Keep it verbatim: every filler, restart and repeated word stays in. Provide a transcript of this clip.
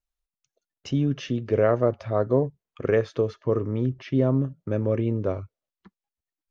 Tiu ĉi grava tago restos por mi ĉiam memorinda.